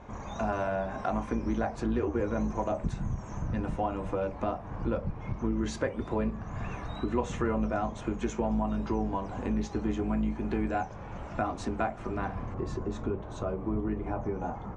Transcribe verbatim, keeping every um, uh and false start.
uh, and I think we lacked a little bit of end product in the final third. But look, we respect the point. We've lost three on the bounce. We've just won one and drawn one in this division. When you can do that, bouncing back from that, it's, it's good. So we're really happy with that.